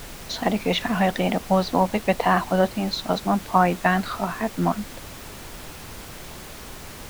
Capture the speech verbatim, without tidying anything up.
سایر کشورهای غیر عضو اوپک به تعهدات این سازمان پایبند خواهد ماند.